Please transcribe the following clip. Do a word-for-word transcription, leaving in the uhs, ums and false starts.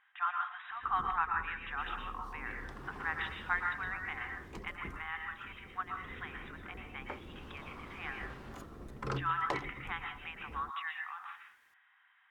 John was the so-called property of Joshua Aubert, a fractious, hard-swearing man, and when mad would hit one of his slaves with anything he could get in his hands. John and his companion made the long journey